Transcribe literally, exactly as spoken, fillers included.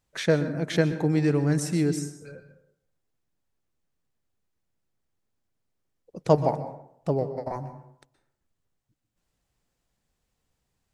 اكشن اكشن كوميدي رومانسي بس. طبعا طبعا.